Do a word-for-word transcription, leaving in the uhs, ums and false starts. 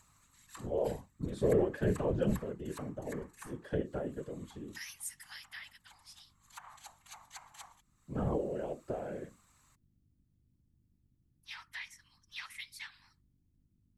哦，你说我可以到任何地方，但我只可以带一个东西。对，只可以带一个东西。那我要带。你要带什么？你要选项吗？